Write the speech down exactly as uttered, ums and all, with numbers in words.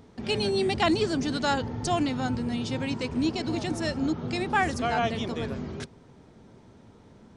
Keni një mekanizëm që do ta çoni vendin në një qeveri teknike, duke qenë se nuk kemi parë rezultate deri këto.